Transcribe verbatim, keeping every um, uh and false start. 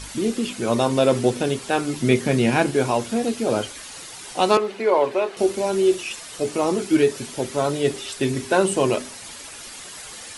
Yetişmiyor. Adamlara botanikten mekaniğe her bir halta öğretiyorlar. Adam gidiyor orada toprağını yetiş, toprağını üretip, toprağını yetiştirdikten sonra